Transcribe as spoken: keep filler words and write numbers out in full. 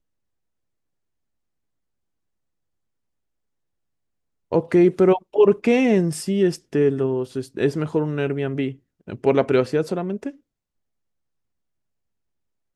Ok, pero ¿por qué en sí este, los, es, es mejor un Airbnb? ¿Por la privacidad solamente?